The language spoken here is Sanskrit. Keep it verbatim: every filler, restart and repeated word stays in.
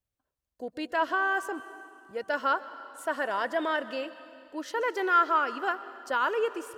कुपितः आसम् यतः सः राजमार्गे कुशलजनाः इव चालयति स्म।